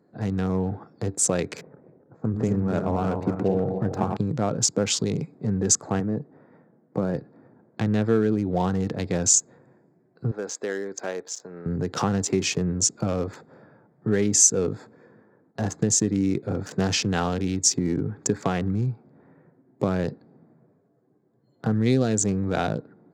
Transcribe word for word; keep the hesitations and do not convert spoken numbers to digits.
I know it's like something that a lot of people are talking about, especially in this climate, but I never really wanted, I guess, the stereotypes and the connotations of race, of ethnicity, of nationality to define me. But I'm realizing that